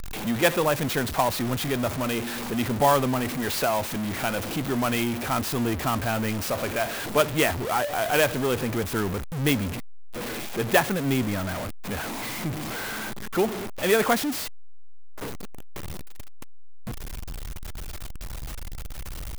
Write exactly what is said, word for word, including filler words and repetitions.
You get the life insurance policy. Once you get enough money, then you can borrow the money from yourself, and you kind of keep your money constantly compounding and stuff like that. But yeah, I, I'd have to really think of it through, but maybe. The definite maybe on that one. Yeah. Cool. Any other questions?